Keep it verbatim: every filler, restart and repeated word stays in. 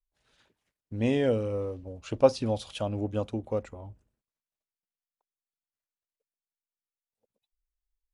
Mais euh, bon, je sais pas s'ils vont en sortir un nouveau bientôt ou quoi, tu vois.